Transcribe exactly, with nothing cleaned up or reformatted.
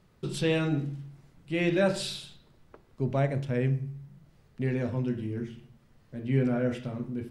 saying, Gay, let's go back in time nearly a hundred years, and you and I are standing before